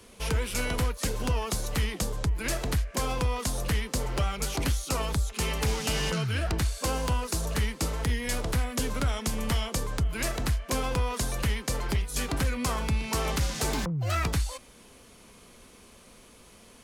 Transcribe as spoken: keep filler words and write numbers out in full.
Животик плоский, две полоски, баночки соски. У нее две полоски, и это не драма. Две полоски, ты теперь мама.